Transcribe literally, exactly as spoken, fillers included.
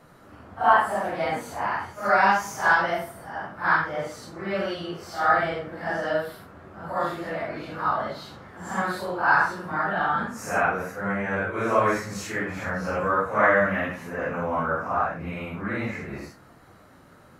butts up against that. For us, Sabbath uh, practice really started because of, of course, we couldn't reach in college. A summer school class with Marvin on. Sabbath growing up was always construed in terms of a requirement that no longer applied, being reintroduced.